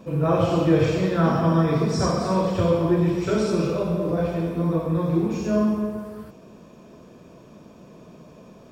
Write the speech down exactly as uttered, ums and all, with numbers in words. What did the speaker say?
dalsze objaśnienia Pana Jezusa, co chciał powiedzieć przez to, że On był właśnie nogi uczniom,